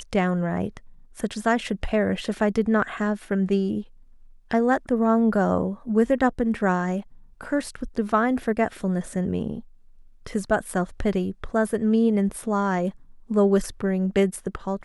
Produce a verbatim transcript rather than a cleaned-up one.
downright, such as I should perish if I did not have from thee. I let the wrong go, withered up and dry, cursed with divine forgetfulness in me. 'Tis but self-pity, pleasant, mean, and sly, low whispering bids the paltry